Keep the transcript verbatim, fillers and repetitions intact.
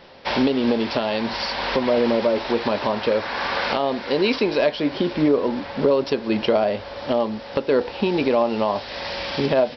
many, many times from riding my bike with my poncho. Um, and these things actually keep you relatively dry, um, but they're a pain to get on and off. You have